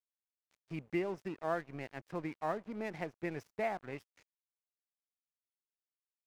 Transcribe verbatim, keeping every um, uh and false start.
He builds the argument until the argument has been established.